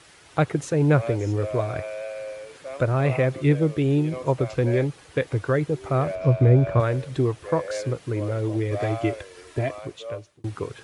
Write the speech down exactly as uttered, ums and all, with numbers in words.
I could say nothing in reply, but I have ever been of opinion that the greater part of mankind do approximately know where they get that which does them good.